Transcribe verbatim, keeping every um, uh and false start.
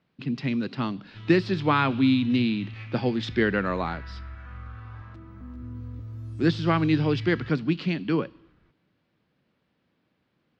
can tame the tongue. This is why we need the Holy Spirit in our lives. This is why we need the Holy Spirit, because we can't do it.